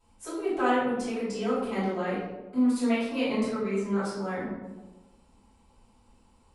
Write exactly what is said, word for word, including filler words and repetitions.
So we thought it would take a deal of candlelight, and Mister making it into a reason not to learn.